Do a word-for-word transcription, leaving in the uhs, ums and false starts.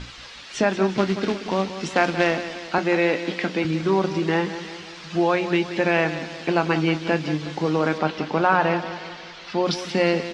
serve un po' di trucco? Ti serve avere i capelli in ordine? Vuoi mettere la maglietta di un colore particolare? Forse